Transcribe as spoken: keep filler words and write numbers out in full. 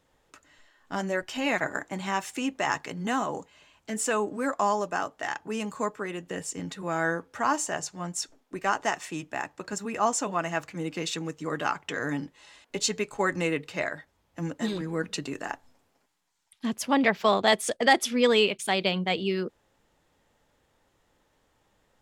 on their care and have feedback and know. And so we're all about that. We incorporated this into our process once we got that feedback, because we also want to have communication with your doctor, and it should be coordinated care. And, and mm. we work to do that. That's wonderful. That's, that's really exciting that you